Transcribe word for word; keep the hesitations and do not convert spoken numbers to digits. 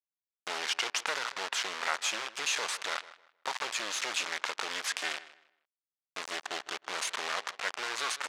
Ma jeszcze czterech młodszych braci i siostrę. Pochodził z rodziny katolickiej. W wieku piętnastu lat pragnął zostać